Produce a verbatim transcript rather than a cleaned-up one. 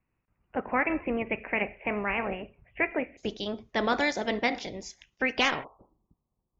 According to music critic Tim Riley, strictly speaking, the mothers of inventions freak out.